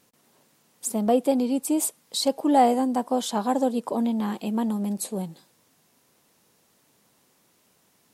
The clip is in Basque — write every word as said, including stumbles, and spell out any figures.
Zenbaiten iritziz, sekula edandako sagardorik onena eman omen zuen.